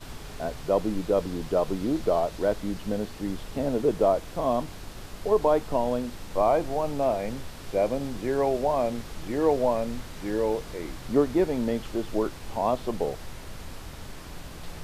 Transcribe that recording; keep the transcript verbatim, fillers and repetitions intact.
at w w w dot refuge ministries canada dot com or by calling five one nine, seven zero one, zero one zero eight. Your giving makes this work possible.